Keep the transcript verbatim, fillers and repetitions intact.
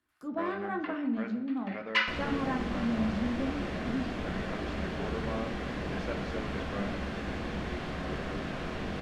गोबां रां बाहायनायनि उनाव जा रां आङो मोनदों